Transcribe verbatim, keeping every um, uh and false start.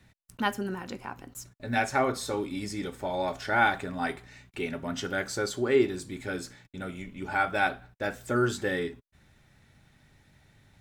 That's when the magic happens. And that's how it's so easy to fall off track and like gain a bunch of excess weight, is because, you know, you, you have that, that Thursday